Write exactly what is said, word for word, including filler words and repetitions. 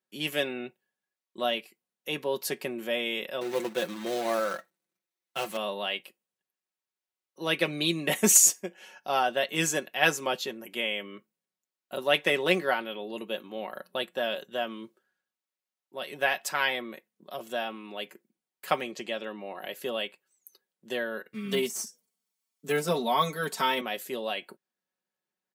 even like able to convey a little bit more of a like like a meanness uh that isn't as much in the game. Uh, like they linger on it a little bit more, like the them like that time of them like coming together more. I feel like they're mm. they there's a longer time, I feel like,